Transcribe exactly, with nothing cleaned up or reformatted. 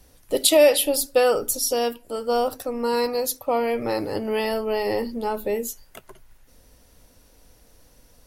The church was built to serve the local miners, quarrymen and railway navvies.